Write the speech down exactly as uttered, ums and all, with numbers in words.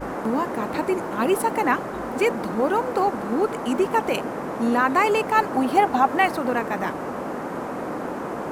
ᱱᱚᱣᱟ ᱠᱟᱛᱷᱟ ᱛᱤᱧ ᱟᱹᱲᱤᱥ ᱟᱠᱟᱱᱟ ᱡᱮ ᱫᱷᱚᱨᱚᱢ ᱫᱚ ᱵᱷᱩᱛ ᱤᱫᱤ ᱠᱟᱛᱮ ᱞᱟᱸᱫᱟᱭ ᱞᱮᱠᱟᱱ ᱩᱭᱦᱟᱹᱨ ᱵᱷᱟᱵᱱᱟᱭ ᱥᱚᱫᱚᱨ ᱟᱠᱟᱫᱟ ᱾